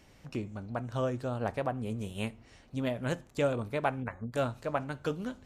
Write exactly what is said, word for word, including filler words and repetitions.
chuyện bằng banh hơi cơ, là cái banh nhẹ nhẹ, nhưng mà em thích chơi bằng cái banh nặng cơ, cái banh nó cứng á